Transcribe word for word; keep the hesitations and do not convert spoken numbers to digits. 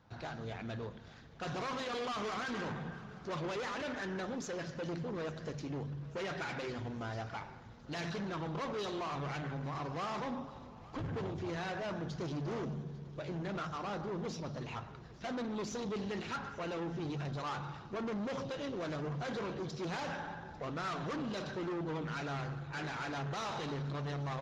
كانوا يعملون. قد رضي الله عنهم وهو يعلم أنهم سيختلفون ويقتتلون ويقع بينهم ما يقع، لكنهم رضي الله عنهم وأرضاهم كلهم في هذا مجتهدون، وإنما أرادوا نصرة الحق، فمن مصيب للحق وله فيه أجران، ومن مخطئ وله أجر الاجتهاد، وما غلت قلوبهم على على على باطل رضي الله